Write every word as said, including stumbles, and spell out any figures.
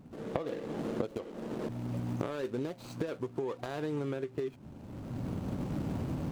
Okay, let's go. Alright, the next step before adding the medication